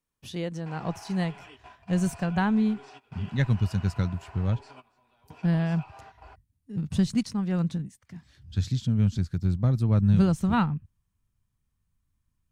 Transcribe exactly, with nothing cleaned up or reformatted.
przyjedzie na odcinek ze Skaldami. Jaką piosenkę Skaldów śpiewasz? E, Prześliczną wiolonczelistkę. Prześliczną wiolonczelistkę, to jest bardzo ładny... Wylosowałam.